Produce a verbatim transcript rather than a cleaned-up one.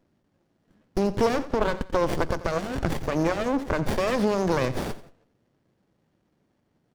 Inclou correctors de català, espanyol, francès i anglès.